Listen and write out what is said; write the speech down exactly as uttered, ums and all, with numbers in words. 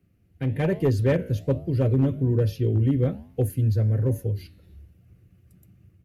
Encara que és verd es pot posar d'una coloració oliva o fins a marró fosc.